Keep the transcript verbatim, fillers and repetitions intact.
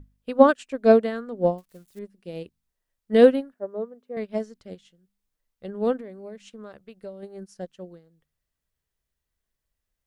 He watched her go down the walk and through the gate, noting her momentary hesitation and wondering where she might be going in such a wind.